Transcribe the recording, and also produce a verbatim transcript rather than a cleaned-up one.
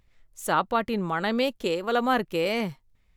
சாப்பாட்டின் மணமே கேவலமா இருக்கே